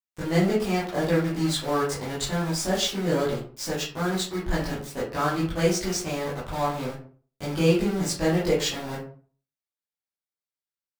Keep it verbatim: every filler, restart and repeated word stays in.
Memendikant uttered these words in a tone of such humility, such earnest repentance, that Gandhi placed his hand upon him and gave him his benediction with